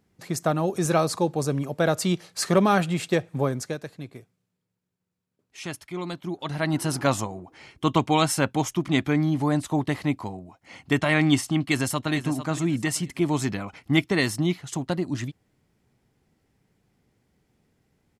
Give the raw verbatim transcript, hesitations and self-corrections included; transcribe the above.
Chystanou izraelskou pozemní operací shromáždiště vojenské techniky. Šest kilometrů od hranice s Gazou. Toto pole se postupně plní vojenskou technikou. Detailní snímky ze satelitu ukazují desítky vozidel. Některé z nich jsou tady už